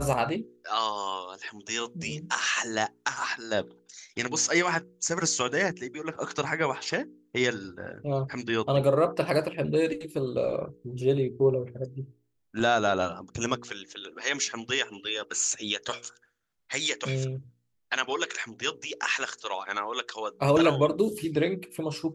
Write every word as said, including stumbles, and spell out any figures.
القزعه دي. اه الحمضيات دي مم. احلى احلى. يعني بص، اي واحد سافر السعوديه هتلاقيه بيقول لك اكتر حاجه وحشاه هي اه، الحمضيات انا دي. جربت الحاجات الحمضيه دي في ال- في الجيلي كولا والحاجات دي. لا لا لا لا، بكلمك في ال... في ال... هي مش حمضيه حمضيه، بس هي تحفه. هي تحفه. مم. انا بقول لك الحمضيات دي احلى اختراع. انا هقول لك، هو ده هقول لك لو برضو في درينك، في مشروب